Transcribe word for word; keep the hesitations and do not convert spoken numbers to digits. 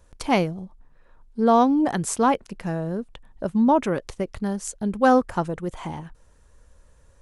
Tail. Long and slightly curved, of moderate thickness and well covered with hair.